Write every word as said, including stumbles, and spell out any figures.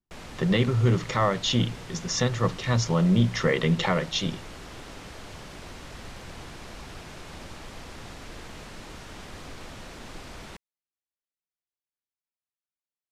The neighborhood of Karachi is the center of cattle and meat trade in Karachi.